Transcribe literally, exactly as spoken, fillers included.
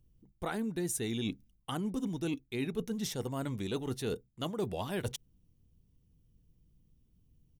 Prime day സെയിലിൽ അമ്പത് മുതൽ എഴുപത്തഞ്ച് ശതമാനം വില കുറച്ച് നമ്മുടെ വായടച്ചു.